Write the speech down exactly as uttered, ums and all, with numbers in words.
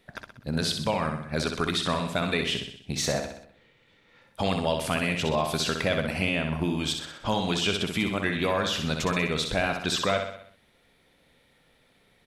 And this barn has a pretty strong foundation, he said. Hohenwald financial officer Kevin Ham, whose home was just a few hundred yards from the tornado's path, described